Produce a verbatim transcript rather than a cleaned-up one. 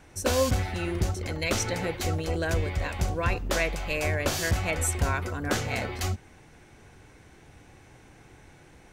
So cute, and next to her Jamila with that bright red hair and her headscarf on her head.